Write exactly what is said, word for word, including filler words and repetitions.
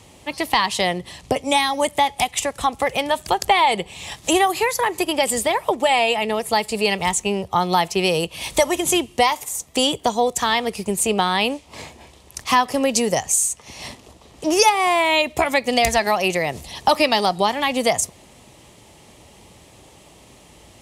to fashion, but now with that extra comfort in the footbed. You know, here's what I'm thinking, guys. Is there a way, I know it's live T V and I'm asking on live T V, that we can see Beth's feet the whole time like you can see mine? How can we do this? Yay! Perfect. And there's our girl, Adrienne. Okay, my love, why don't I do this?